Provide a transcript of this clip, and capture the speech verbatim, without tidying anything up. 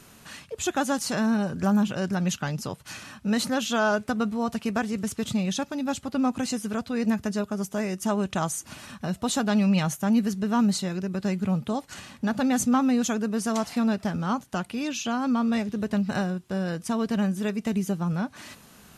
i przekazać dla, nas, dla mieszkańców. Myślę, że to by było takie bardziej bezpieczniejsze, ponieważ po tym okresie zwrotu jednak ta działka zostaje cały czas w posiadaniu miasta. Nie wyzbywamy się jak gdyby tej gruntów. Natomiast mamy już jak gdyby załatwiony temat taki, że mamy jak gdyby ten cały teren zrewitalizowany.